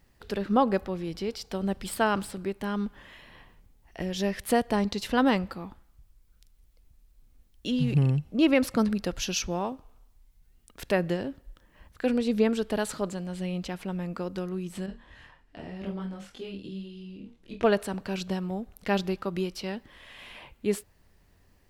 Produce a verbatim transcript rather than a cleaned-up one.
których mogę powiedzieć, to napisałam sobie tam, że chcę tańczyć flamenco. I mhm. nie wiem, skąd mi to przyszło wtedy. W każdym razie wiem, że teraz chodzę na zajęcia flamenco do Luizy Romanowskiej i, i polecam każdemu, każdej kobiecie. Jest